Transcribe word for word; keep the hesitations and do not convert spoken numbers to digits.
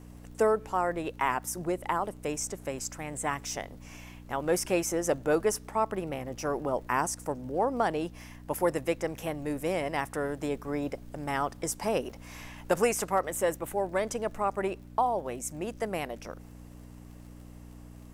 third-party apps without a face-to-face transaction. Now, in most cases, a bogus property manager will ask for more money before the victim can move in after the agreed amount is paid. The police department says before renting a property, always meet the manager.